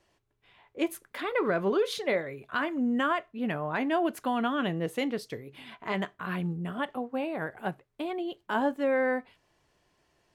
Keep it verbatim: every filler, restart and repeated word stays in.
It's kind of revolutionary. I'm not, you know, I know what's going on in this industry, and I'm not aware of any other